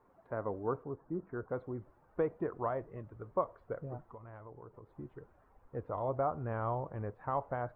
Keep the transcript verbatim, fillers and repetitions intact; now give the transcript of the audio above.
to have a worthless future because we've baked it right into the books that yeah. we're going to have a worthless future. It's all about now, and it's how fast